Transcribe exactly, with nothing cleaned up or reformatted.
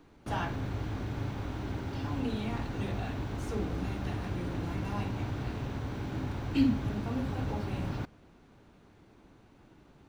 จากเท่านี้เหลือสูงเลยแต่เหลือรายได้เนี่ยมันก็ไม่ค่อยโอเคค่ะ